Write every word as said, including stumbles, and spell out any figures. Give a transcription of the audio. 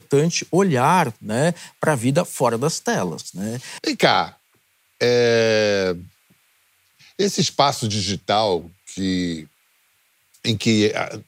importante olhar, né, para a vida fora das telas, né? Vem cá, é... esse espaço digital que, em que